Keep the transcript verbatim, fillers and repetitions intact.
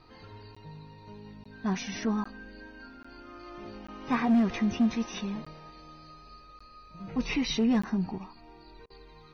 老实说，在还没有成亲之前，我确实怨恨过，